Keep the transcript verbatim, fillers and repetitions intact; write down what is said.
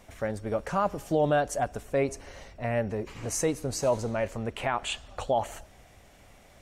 Friends, we got carpet floor mats at the feet, and the, the seats themselves are made from the couch cloth